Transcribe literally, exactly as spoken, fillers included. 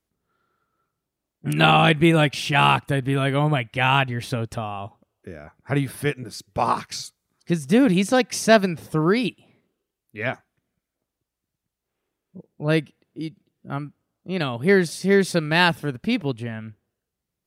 No, I'd be like shocked. I'd be like, oh my God, you're so tall. Yeah. How do you fit in this box? Because, dude, he's like seven three. Yeah. Like, he, um, you know, here's here's some math for the people, Jim.